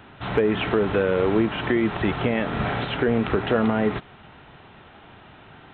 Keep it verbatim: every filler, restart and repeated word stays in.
Space for the weep screed so you can't screen for termites.